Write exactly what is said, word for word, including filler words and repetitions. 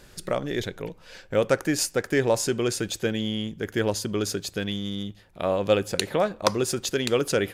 správně i řekl, jo, tak, ty, tak ty hlasy byly sečtený, tak ty hlasy byly sečtený uh, velice rychle a byly sečtený velice rychle